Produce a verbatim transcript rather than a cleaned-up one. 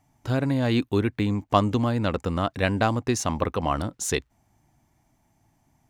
സാധാരണയായി ഒരു ടീം പന്തുമായി നടത്തുന്ന രണ്ടാമത്തെ സമ്പർക്കമാണ് സെറ്റ്.